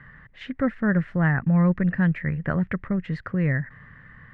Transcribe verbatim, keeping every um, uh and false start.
She preferred a flat, more open country that left approaches clear.